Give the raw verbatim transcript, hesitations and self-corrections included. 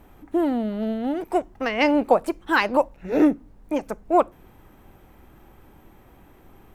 หืมกูแม่งโกรธชิบหายกูอยากจะพูด